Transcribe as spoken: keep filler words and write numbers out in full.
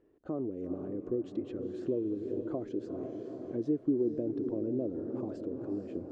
Conway and I approached each other slowly and cautiously, as if we were bent upon another hostile collision.